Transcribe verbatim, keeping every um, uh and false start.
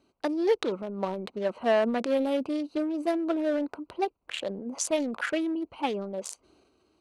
A little remind me of her, my dear lady. You resemble her in complexion, the same creamy paleness.